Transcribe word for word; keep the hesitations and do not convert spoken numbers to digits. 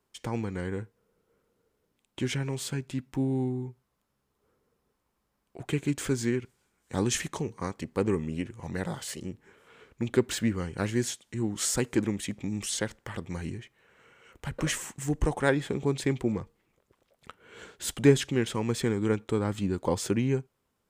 de tal maneira que eu já não sei, tipo, o que é que hei de fazer. Elas ficam lá, tipo, a dormir, ou merda assim. Nunca percebi bem. Às vezes eu sei que adormeci com um certo par de meias. Pá, depois vou procurar isso, enquanto sempre uma. Se pudesses comer só uma cena durante toda a vida, qual seria?